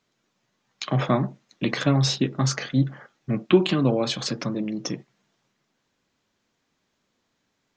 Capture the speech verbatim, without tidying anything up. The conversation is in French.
Enfin, les créanciers inscrits n'ont aucun droit sur cette indemnité.